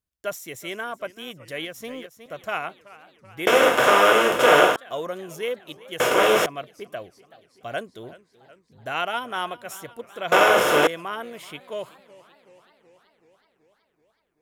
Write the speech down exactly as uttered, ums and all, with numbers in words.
तस्य सेनापती जयसिङ्घ् तथा दिलीप् खान् च औरङ्गजेब् इत्यस्मै समर्पितौ, परन्तु दारानामकस्य पुत्रः सुलेमान् शिकोह्